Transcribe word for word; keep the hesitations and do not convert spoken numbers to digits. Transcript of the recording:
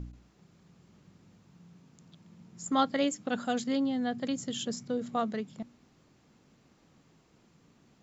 смотреть прохождение на тридцать шестой фабрике